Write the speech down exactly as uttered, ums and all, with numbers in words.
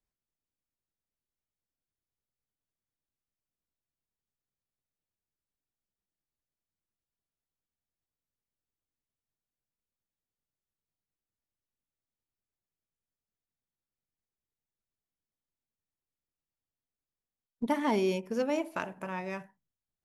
Dai, cosa vai a fare a Praga?